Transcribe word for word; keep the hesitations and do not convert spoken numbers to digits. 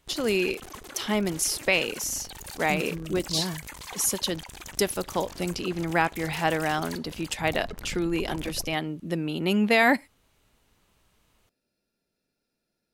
actually time and space, right? Mm-hmm. Which yeah. is such a difficult thing to even wrap your head around if you try to truly understand the meaning there.